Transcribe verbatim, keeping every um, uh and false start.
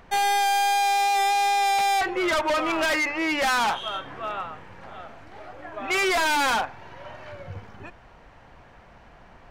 Lia boninga Lia. Lia.